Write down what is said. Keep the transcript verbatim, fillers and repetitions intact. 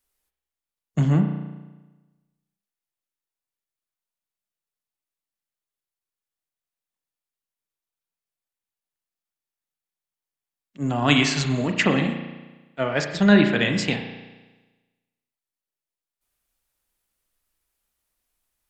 Ujú. No, y eso es mucho, ¿eh? La verdad es que es una diferencia.